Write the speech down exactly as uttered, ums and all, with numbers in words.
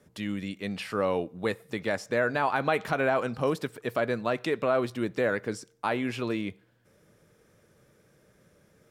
do the intro with the guest there. Now, I might cut it out in post if, if I didn't like it, but I always do it there because I usually